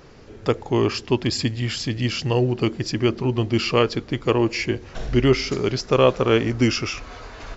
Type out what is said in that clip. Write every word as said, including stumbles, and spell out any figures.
такое, что ты сидишь, сидишь на уток, и тебе трудно дышать, и ты, короче, берешь ресторатора и дышишь.